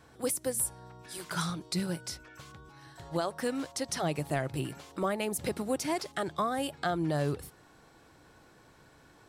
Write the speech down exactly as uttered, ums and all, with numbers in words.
Whispers, you can't do it. Welcome to Tiger Therapy. My name's Pippa Woodhead and I am no